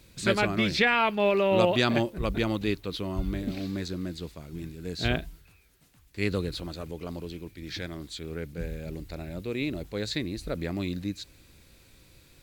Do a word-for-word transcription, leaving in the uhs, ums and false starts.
insomma, insomma diciamolo, lo abbiamo, lo abbiamo detto insomma un, me, un mese e mezzo fa, quindi adesso eh. credo che insomma salvo clamorosi colpi di scena non si dovrebbe allontanare da Torino. E poi a sinistra abbiamo Ildiz